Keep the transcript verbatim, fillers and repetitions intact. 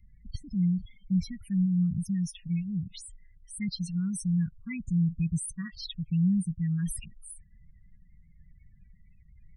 Peter and took from them what was most for their use, such as were also not quite dead they dispatched with the ends of their muskets.